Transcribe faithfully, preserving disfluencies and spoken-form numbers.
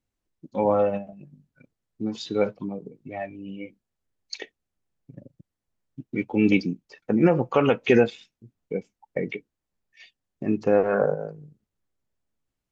وفي نفس الوقت ما- يعني بيكون جديد. خليني أفكر لك كده في في حاجة. أنت